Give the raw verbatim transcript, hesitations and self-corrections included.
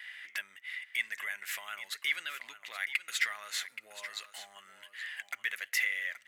them in the grand finals, even though it looked like Australis was on a bit of a tear